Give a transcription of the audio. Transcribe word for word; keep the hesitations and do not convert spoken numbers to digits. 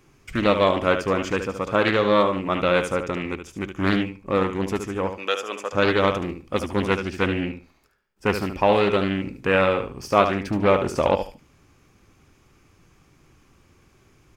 Spieler war und halt so ein schlechter Verteidiger war und man da jetzt halt dann mit, mit Green äh, grundsätzlich auch einen besseren Verteidiger hat. Und also grundsätzlich, wenn selbst wenn Paul dann der Starting Two Guard ist, da auch